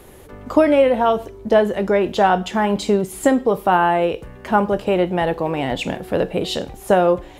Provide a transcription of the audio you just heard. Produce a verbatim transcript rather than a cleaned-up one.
Coordinated Health does a great job trying to simplify complicated medical management for the patient. So